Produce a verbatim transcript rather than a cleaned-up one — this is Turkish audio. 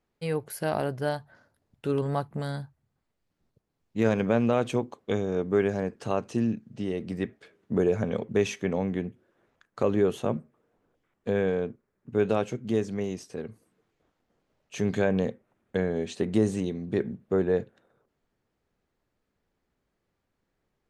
yoksa arada durulmak mı? Yani ben daha çok e, böyle hani tatil diye gidip böyle hani beş gün on gün kalıyorsam e, böyle daha çok gezmeyi isterim. Çünkü hani e, işte gezeyim bir, böyle